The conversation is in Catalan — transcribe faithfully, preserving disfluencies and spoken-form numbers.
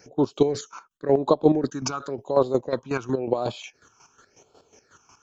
costós, però un cop amortitzat el cost de còpia és molt baix.